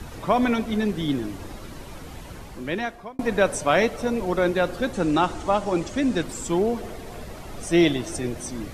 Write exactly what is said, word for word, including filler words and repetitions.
kommen und ihnen dienen. Und wenn er kommt in der zweiten oder in der dritten Nachtwache und findet so, selig sind sie.